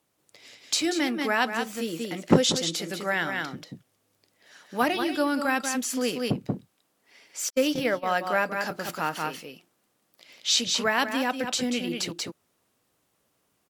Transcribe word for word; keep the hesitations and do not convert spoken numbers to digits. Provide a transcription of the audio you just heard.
Two men grabbed the thief and pushed him to the ground. Why don't you go and grab some sleep? Stay here while I grab a cup of coffee. She grabbed the opportunity to